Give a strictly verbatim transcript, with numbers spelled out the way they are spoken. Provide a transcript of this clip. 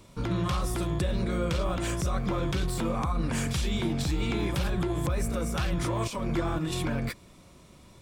Hast du denn gehört? Sag mal bitte an G G, weil du weißt, dass ein Draw schon gar nicht mehr kann.